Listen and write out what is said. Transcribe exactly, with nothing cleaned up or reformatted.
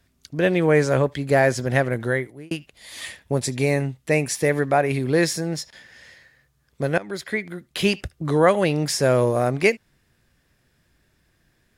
But anyways, I hope you guys have been having a great week. Once again, thanks to everybody who listens. My numbers keep keep growing, so I'm getting